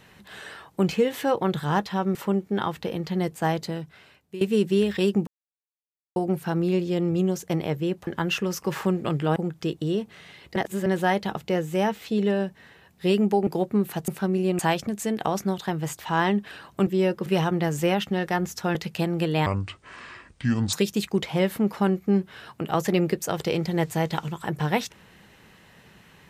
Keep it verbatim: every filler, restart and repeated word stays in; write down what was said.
Und Hilfe und Rat haben gefunden auf der Internetseite w w w punkt regenbogenfamilien Bindestrich n r w punkt anschluss gefunden und leute punkt d e. Das ist eine Seite, auf der sehr viele Regenbogengruppen, Familien gezeichnet sind aus Nordrhein-Westfalen. Und wir, wir haben da sehr schnell ganz tolle Leute kennengelernt, die uns richtig gut helfen konnten. Und außerdem gibt es auf der Internetseite auch noch ein paar Rechte.